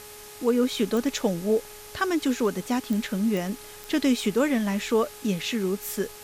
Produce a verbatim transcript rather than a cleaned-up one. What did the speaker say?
我有许多的宠物，它们就是我的家庭成员，这对许多人来说也是如此。